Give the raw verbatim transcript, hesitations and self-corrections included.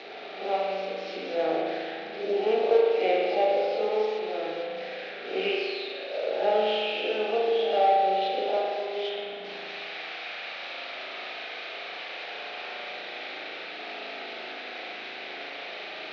Nossa decisão. E nem pouco tempo, já passou uma semana. Por isso, vamos, eu vou deixar, vamos tentar fazer.